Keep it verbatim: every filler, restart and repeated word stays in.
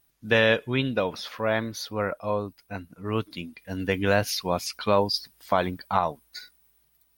The windows frames were old and rotting, and the glass was close to falling out.